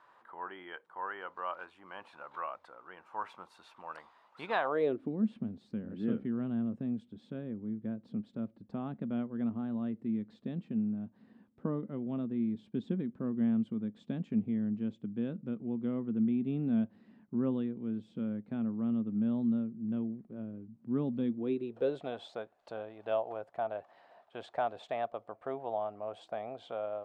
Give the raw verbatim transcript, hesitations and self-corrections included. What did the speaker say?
Corey, Corey, I brought, as you mentioned, I brought uh, reinforcements this morning. You got reinforcements there, so if you run out of things to say, we've got some stuff to talk about. We're going to highlight the extension, uh, pro, uh, one of the specific programs with extension here in just a bit, but we'll go over the meeting. Uh, really, it was uh, kind of run-of-the-mill, no, no uh, real big weighty business that uh, you dealt with, kind of just kind of stamp of approval on most things. Uh,